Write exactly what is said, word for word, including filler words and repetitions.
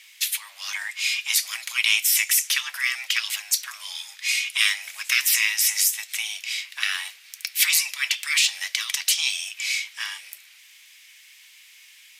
for water is one point eight six kilogram kelvins per mole, and what that says is that the uh, freezing point depression, the delta T, um,